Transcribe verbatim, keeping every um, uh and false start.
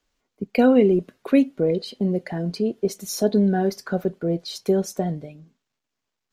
The Coahuila Creek Bridge in the county is the southernmost covered bridge still standing.